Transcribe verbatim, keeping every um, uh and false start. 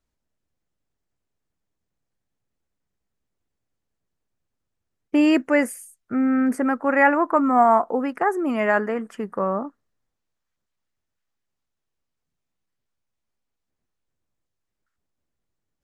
Sí, pues mm, se me ocurrió algo como, ¿ubicas Mineral del Chico?